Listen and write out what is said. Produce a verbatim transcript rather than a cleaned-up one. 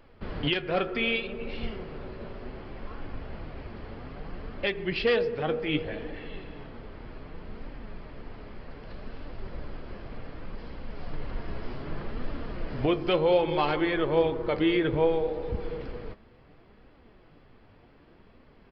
ये धरती एक विशेष धरती है। बुद्ध हो, महावीर हो, कबीर हो,